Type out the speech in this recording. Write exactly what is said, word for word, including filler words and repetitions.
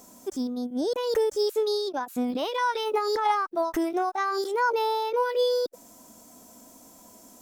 君にメイクキスに忘れられないから僕の愛のメモリー